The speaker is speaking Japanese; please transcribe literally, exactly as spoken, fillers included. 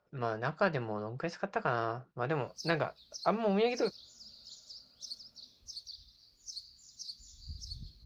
まあ、中でもどんくらい使ったかな。まあでも、なんか、あんまお土産とか